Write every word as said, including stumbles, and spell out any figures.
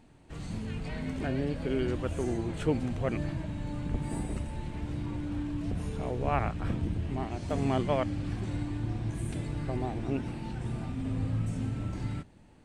อันนี้คือประตูชุมพลเขาว่ามาต้องมารอดประมาณนั้น